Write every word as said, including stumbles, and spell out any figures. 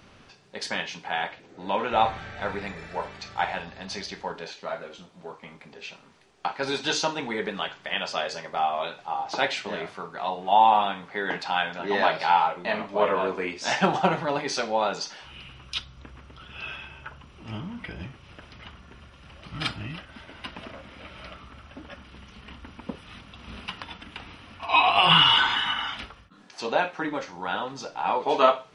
expansion pack, loaded up, everything worked. I had an N sixty-four disk drive that was in working condition. Because it was just something we had been like fantasizing about uh, sexually yeah. for a long period of time. Like, yes. oh my god! We and what a that. release! And what a release it was! Oh, okay. All right. Oh. So that pretty much rounds out. Hold up.